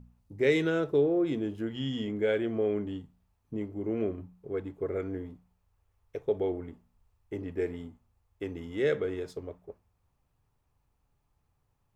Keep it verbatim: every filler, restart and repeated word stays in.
Gaynako o ina jogii ngari mawndi ni guru mum waɗi ko rannuwi e ko ɓawli e ndi dari e ndi yeeɓa yeeso makko.